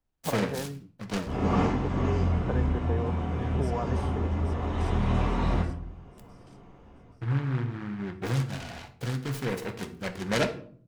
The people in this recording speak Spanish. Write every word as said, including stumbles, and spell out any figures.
Sí. Heavy, tres T P O, U A D. Mm, buena. tres T P O. Ok, la primera.